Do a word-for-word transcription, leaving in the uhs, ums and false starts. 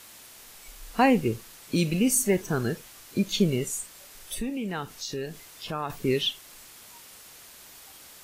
Haydi iblis ve tanık ikiniz tüm inatçı, kafir,